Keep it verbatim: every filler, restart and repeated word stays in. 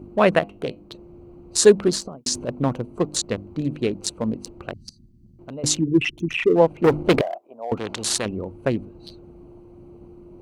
Why that gate, so precise that not a footstep deviates from its place, unless you wish to show off your figure in order to sell your favors?